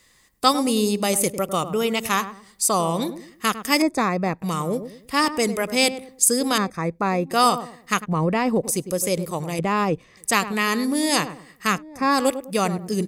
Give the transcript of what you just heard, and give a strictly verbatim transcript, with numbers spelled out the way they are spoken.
ต้องมีใบเสร็จประกอบด้วยนะคะสองหักค่าใช้จ่ายแบบเหมาถ้าเป็นประเภทซื้อมาขายไปก็หักเหมาได้ หกสิบเปอร์เซ็นต์ ของรายได้จากนั้นเมื่อหักค่าลดหย่อนอ